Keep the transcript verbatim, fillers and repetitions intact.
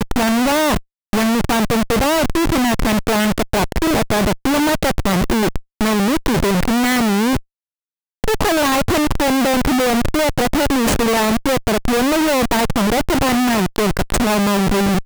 ย้ำว่ายังมีความเป็นไปได้ที่ธนาคารกลางจะปรับขึ้นอัตราดอกเบี้ยมาตรฐานอีกในไม่กี่เดือนข้างหน้านี้ผู้คนหลายพันคนเดินขบวนทั่วประเทศนิวซีแลนด์เพื่อประท้วงนโยบายของรัฐบาลใหม่เกี่ยวกับชาวมอญ